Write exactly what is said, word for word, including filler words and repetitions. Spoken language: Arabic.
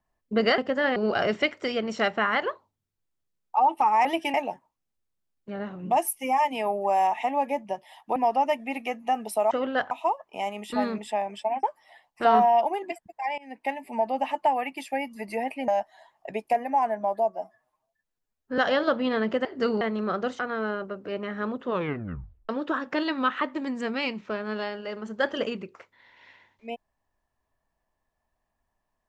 بجد كده وافكت يعني شا- فعالة. اه فعالة كده. يا لهوي. بس يعني وحلوة جدا، والموضوع ده كبير جدا مش بصراحة. هقول لا. يعني مش هن امم. مش ه- مش هنعرف. اه. فقومي البسي تعالي نتكلم في الموضوع ده، حتى اوريكي شوية فيديوهات اللي بيتكلموا عن الموضوع ده. لا يلا بينا، انا كده دو- يعني ما اقدرش، انا ب- يعني هموت و- هموت وهتكلم مع حد من زمان، فانا لا- لا- ما صدقت لقيتك.